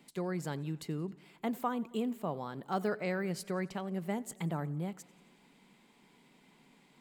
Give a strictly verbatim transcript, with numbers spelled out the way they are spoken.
stories on YouTube, and find info on other area storytelling events and our next